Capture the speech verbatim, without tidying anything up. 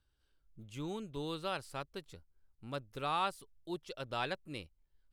जून दो ज्हार सत्त च, मद्रास उच्च अदालत ने